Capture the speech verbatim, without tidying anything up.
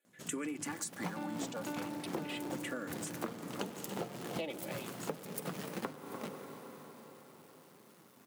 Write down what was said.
to any taxpayer when you start getting diminishing returns. Anyway.